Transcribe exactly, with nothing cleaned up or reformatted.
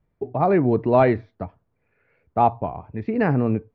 Hollywood-laista tapaa, niin siinähän on nyt